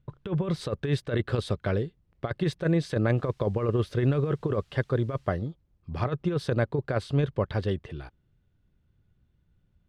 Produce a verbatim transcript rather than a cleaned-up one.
October ସତେଇଶ ତାରିଖ ସକାଳେ ପାକିସ୍ତାନୀ ସେନାଙ୍କ କବଳରୁ ଶ୍ରୀନଗରକୁ ରକ୍ଷା କରିବା ପାଇଁ ଭାରତୀୟ ସେନାକୁ କାଶ୍ମୀର ପଠାଯାଇଥିଲା।